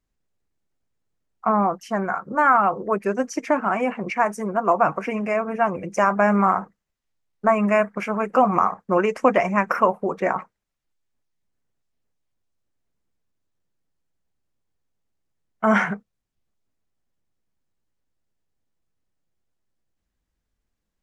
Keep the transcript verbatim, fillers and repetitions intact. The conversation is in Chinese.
哦，天呐，那我觉得汽车行业很差劲，那老板不是应该会让你们加班吗？那应该不是会更忙，努力拓展一下客户，这样。啊，